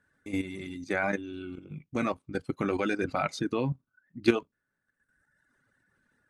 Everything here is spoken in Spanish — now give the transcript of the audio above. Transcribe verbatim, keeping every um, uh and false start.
Y ya el, bueno, después con los goles del Barça y todo, yo